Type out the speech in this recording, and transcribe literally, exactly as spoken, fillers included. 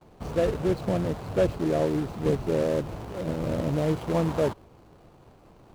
That, this one especially always was uh, a nice one, but